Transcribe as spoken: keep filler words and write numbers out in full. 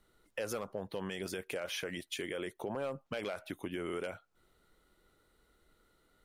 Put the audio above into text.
Ezen a ponton még azért kell segítség elég komolyan. Meglátjuk, hogy jövőre